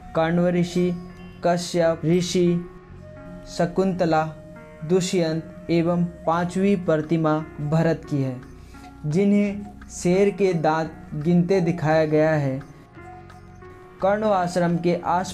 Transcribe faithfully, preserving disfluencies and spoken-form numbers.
काण्व ऋषि, कश्यप ऋषि, शकुंतला, दुष्यंत एवं पांचवी प्रतिमा भरत की है, जिन्हें शेर के दांत गिनते दिखाया गया है। कण्व आश्रम के आस